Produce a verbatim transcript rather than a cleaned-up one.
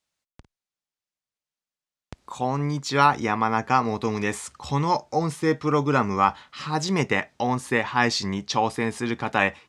こんにちは、山中もとむです。この音声プログラムは初めて音声配信に挑戦する方へ